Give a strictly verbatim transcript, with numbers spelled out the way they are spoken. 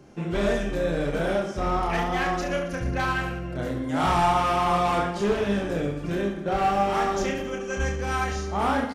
ብንረሳ ቀኛችንም ትክዳን ቀኛችንም ትክዳን አንቺን ብንዘነጋሽ